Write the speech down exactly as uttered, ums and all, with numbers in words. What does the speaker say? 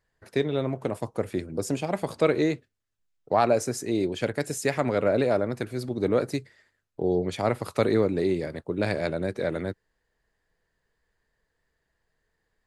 الحاجتين اللي انا ممكن افكر فيهم، بس مش عارف اختار ايه وعلى اساس ايه. وشركات السياحه مغرقه لي اعلانات الفيسبوك دلوقتي، ومش عارف اختار ايه ولا ايه، يعني كلها اعلانات اعلانات.